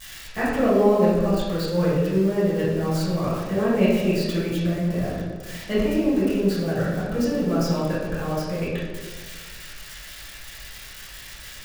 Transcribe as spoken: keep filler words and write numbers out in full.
After a long and prosperous voyage, we landed at Balsora, and I made haste to reach Baghdad. And taking the king's letter, I presented myself at the palace gate.